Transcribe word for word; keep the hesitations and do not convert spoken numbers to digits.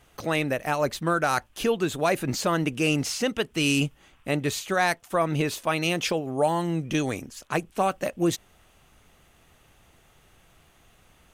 claim that Alex Murdaugh killed his wife and son to gain sympathy and distract from his financial wrongdoings. I thought that was